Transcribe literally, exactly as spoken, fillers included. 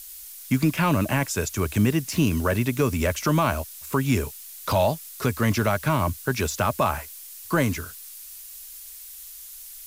You can count on access to a committed team ready to go the extra mile for you. Call, click Grainger dot com, or just stop by. Grainger.